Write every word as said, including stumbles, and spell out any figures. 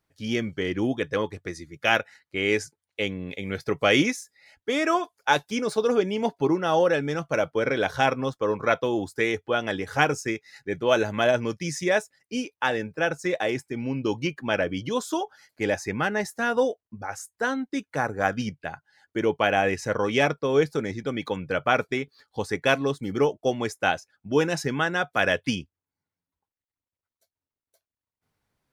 aquí en Perú, que tengo que especificar que es en, en nuestro país. Pero aquí nosotros venimos por una hora al menos para poder relajarnos, para un rato ustedes puedan alejarse de todas las malas noticias y adentrarse a este mundo geek maravilloso que la semana ha estado bastante cargadita. Pero para desarrollar todo esto necesito mi contraparte, José Carlos, mi bro, ¿cómo estás? Buena semana para ti.